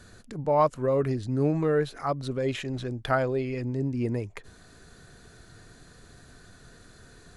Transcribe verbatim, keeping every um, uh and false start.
Barth wrote his numerous observations entirely in Indian ink.